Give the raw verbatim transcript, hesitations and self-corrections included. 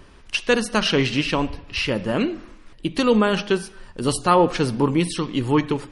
czterysta sześćdziesiąt siedem i tylu mężczyzn zostało przez burmistrzów i wójtów